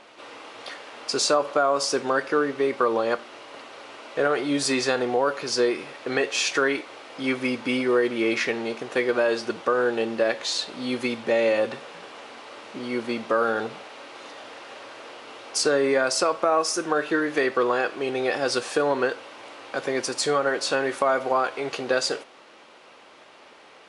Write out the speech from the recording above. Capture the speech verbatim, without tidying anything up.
It's a self-ballasted mercury vapor lamp. They don't use these anymore because they emit straight U V B radiation. You can think of that as the burn index. U V bad, U V burn. It's a uh, self-ballasted mercury vapor lamp, meaning it has a filament. I think it's a two hundred seventy-five watt incandescent